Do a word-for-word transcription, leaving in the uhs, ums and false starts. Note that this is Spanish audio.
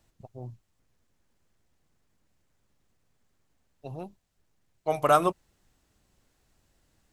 Ujú, ujú. Comprando.